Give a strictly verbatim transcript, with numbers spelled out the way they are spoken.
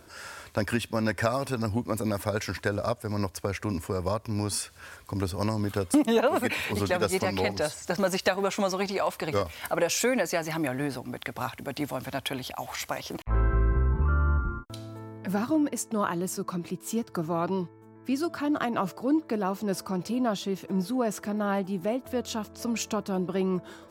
Dann kriegt man eine Karte, dann holt man es an der falschen Stelle ab. Wenn man noch zwei Stunden vorher warten muss, kommt das auch noch mit dazu. Ja, geht, ich glaube, jeder kennt das, dass man sich darüber schon mal so richtig aufgeregt hat. Ja. Aber das Schöne ist ja, Sie haben ja Lösungen mitgebracht. Über die wollen wir natürlich auch sprechen. Warum ist nur alles so kompliziert geworden? Wieso kann ein auf Grund gelaufenes Containerschiff im Suezkanal die Weltwirtschaft zum Stottern bringen?